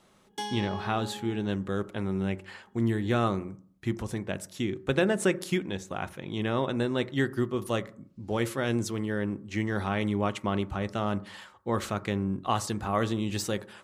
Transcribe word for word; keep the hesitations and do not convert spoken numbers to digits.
you know, how's food and then burp. And then like when you're young, people think that's cute. But then that's like cuteness laughing, you know? And then like your group of like boyfriends when you're in junior high and you watch Monty Python or fucking Austin Powers and you just like